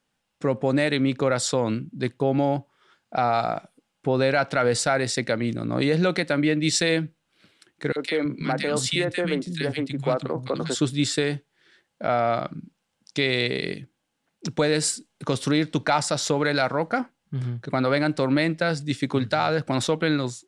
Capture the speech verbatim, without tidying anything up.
proponer en mi corazón de cómo uh, poder atravesar ese camino, ¿no? Y es lo que también dice, creo que Mateo siete, veintitrés, veinticuatro, cuando Jesús dice uh, que puedes construir tu casa sobre la roca, uh-huh. que cuando vengan tormentas, dificultades, cuando soplen los